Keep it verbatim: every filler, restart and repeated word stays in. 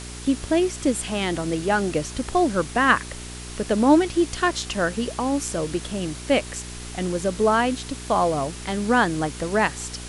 He placed his hand on the youngest to pull her back, but the moment he touched her, he also became fixed, and was obliged to follow and run like the rest.